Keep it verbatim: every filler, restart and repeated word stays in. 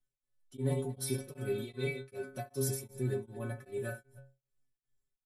Tiene como cierto relieve que al tacto se siente de muy buena calidad.